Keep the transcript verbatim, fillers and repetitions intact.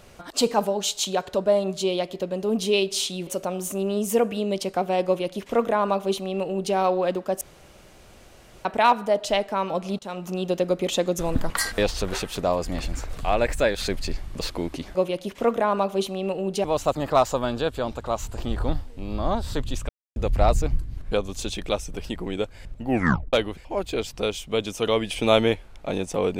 ciekawości, jak to będzie, jakie to będą dzieci, co tam z nimi zrobimy ciekawego, w jakich programach weźmiemy udział edukacyjny. Naprawdę czekam, odliczam dni do tego pierwszego dzwonka. Jeszcze by się przydało z miesiąc, ale chcę już szybciej do szkółki. W jakich programach weźmiemy udział? Ostatnia klasa będzie, piąta klasa technikum. No, szybciej do pracy. Ja do trzeciej klasy technikum idę. Gówno. Chociaż też będzie co robić przynajmniej, a nie całe dnie.